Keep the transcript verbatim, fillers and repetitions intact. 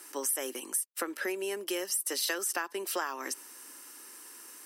full savings, from premium gifts to show-stopping flowers.